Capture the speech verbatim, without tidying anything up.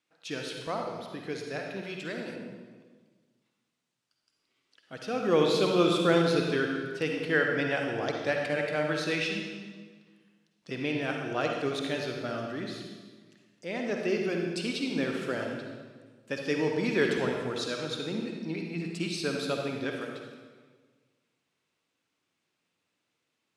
just problems, because that can be draining. I tell girls, some of those friends that they're taking care of may not like that kind of conversation. They may not like those kinds of boundaries. And that they've been teaching their friend that they will be there twenty-four seven, so they need to teach them something different.